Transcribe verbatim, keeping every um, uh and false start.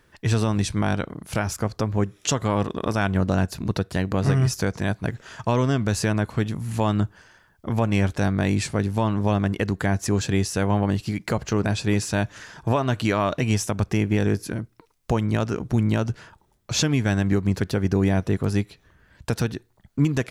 és azon is már frászt kaptam, hogy csak az árnyoldalát mutatják be az mm. egész történetnek. Arról nem beszélnek, hogy van, van értelme is, vagy van valamennyi edukációs része, van valamennyi kikapcsolódás része, van, aki a, egész nap a tévé előtt ponnyad, punnyad, semmivel nem jobb, mint hogyha videójátékozik. Tehát, hogy